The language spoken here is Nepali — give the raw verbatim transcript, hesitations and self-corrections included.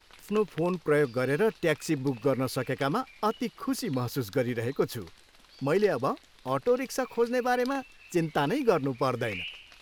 आफ्नो फोन प्रयोग गरेर ट्याक्सी बुक गर्न सकेकामा अति खुसी महसुस गरिरहेको छु। मैले अब अटो रिक्सा खोज्ने बारेमा चिन्ता नै गर्नु पर्दैन।